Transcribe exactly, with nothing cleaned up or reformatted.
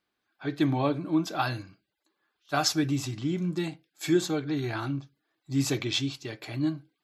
heute Morgen uns allen, dass wir diese liebende, fürsorgliche Hand in dieser Geschichte erkennen